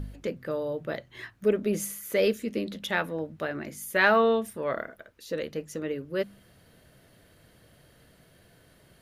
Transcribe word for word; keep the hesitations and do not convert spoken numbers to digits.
to go, but would it be safe, you think, to travel by myself, or should I take somebody with